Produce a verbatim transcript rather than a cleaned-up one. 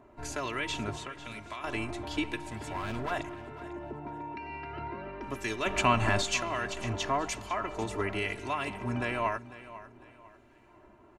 acceleration of circulating body to keep it from flying away. But the electron has charge, and charged particles radiate light when they are